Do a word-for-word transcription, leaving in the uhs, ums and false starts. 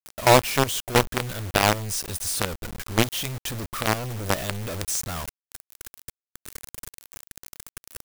Archer, scorpion, and balance is the serpent, reaching to the crown with the end of its snout.